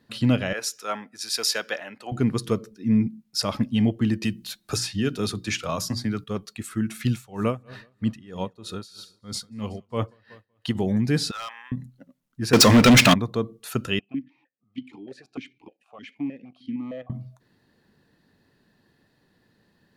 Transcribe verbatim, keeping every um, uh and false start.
China reist, ähm, ist es ja sehr beeindruckend, was dort in Sachen E-Mobilität passiert. Also die Straßen sind ja dort gefühlt viel voller mit E-Autos, als es in Europa gewohnt ist. Ähm, ihr seid auch mit einem Standort dort vertreten. Wie groß ist der Vorsprung in China?